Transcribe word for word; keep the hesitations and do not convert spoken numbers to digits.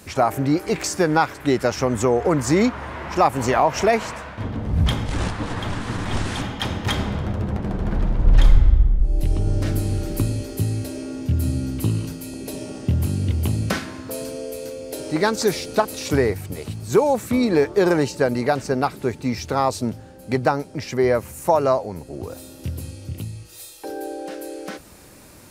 Schlafen die x-te Nacht geht das schon so. Und Sie? Schlafen Sie auch schlecht? Die ganze Stadt schläft nicht. So viele irrlichtern die ganze Nacht durch die Straßen, gedankenschwer, voller Unruhe.